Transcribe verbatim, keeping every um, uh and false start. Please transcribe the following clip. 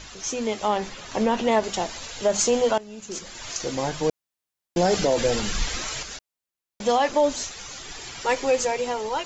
I've seen it on, I'm not going to advertise, but I've seen it on YouTube. The microwave light bulb in them. The light bulbs, microwaves already have a light